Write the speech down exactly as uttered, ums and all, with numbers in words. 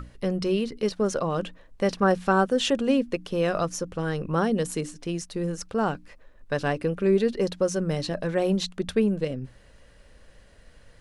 Indeed, it was odd that my father should leave the care of supplying my necessities to his clerk, but I concluded it was a matter arranged between them.